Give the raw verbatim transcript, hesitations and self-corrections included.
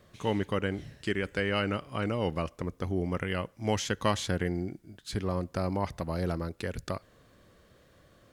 koomikoiden kirjat ei aina, aina ole välttämättä huumoria. Moshe Kasherin, sillä on tämä mahtava elämänkerta